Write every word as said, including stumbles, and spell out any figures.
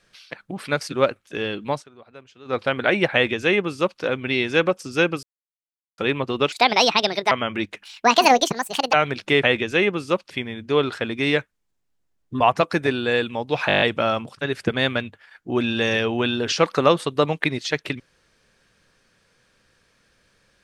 وفي نفس الوقت آآ مصر لوحدها مش هتقدر تعمل أي حاجة، زي بالضبط أمري زي بس زي بالض إسرائيل ما تقدرش تعمل أي حاجة من غير دعم أمريكا، وهكذا لو الجيش المصري خد الدعم تعمل كده حاجة زي بالضبط في من الدول الخليجية، أعتقد ال الموضوع هيبقى مختلف تمامًا، وال والشرق الأوسط ده ممكن يتشكل